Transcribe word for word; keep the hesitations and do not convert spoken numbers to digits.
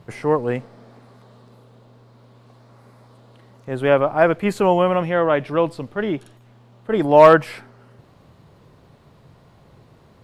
shortly is we have a, I have a piece of aluminum here where I drilled some pretty pretty large